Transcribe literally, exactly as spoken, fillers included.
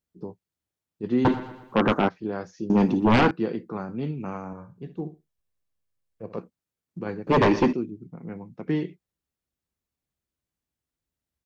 gitu. Jadi produk afiliasinya dia, dia iklanin, nah itu dapat banyaknya dari situ juga memang. Tapi